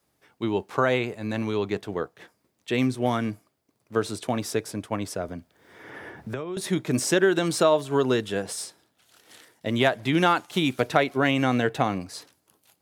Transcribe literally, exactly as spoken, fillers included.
We will pray, and then we will get to work. James one, verses twenty-six and twenty-seven. Those who consider themselves religious and yet do not keep a tight rein on their tongues